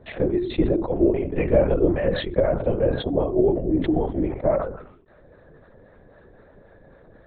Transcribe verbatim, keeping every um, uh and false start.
Era vestida como uma empregada doméstica atravessa uma rua muito movimentada.